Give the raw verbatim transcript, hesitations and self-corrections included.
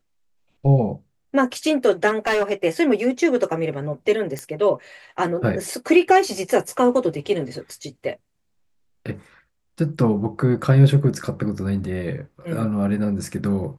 おう。まあ、きちんと段階を経て、それも YouTube とか見れば載ってるんですけど、あの、はい。す繰り返し実は使うことできるんですよ、土って。え、ちょっと僕、観葉植物買ったことないんで、うん。あの、あれなんですけど、